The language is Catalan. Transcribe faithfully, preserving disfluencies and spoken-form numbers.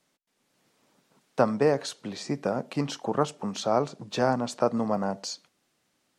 També explicita quins corresponsals ja han estat nomenats.